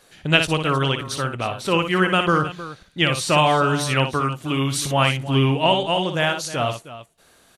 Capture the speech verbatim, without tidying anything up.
And that's what they're really concerned about. So if you remember, you know, SARS, you know, bird flu, swine flu, all, all of that stuff,